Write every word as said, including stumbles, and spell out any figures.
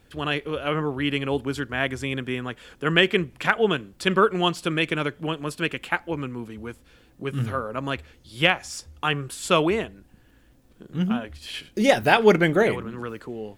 When I I remember reading an old Wizard magazine and being like, they're making Catwoman. Tim Burton wants to make another wants to make a Catwoman movie with with mm-hmm. her, and I'm like, yes, I'm so in. Mm-hmm. I, yeah, that would have been great. That would have been really cool.